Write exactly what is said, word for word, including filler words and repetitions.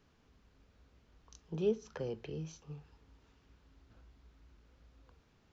детская песня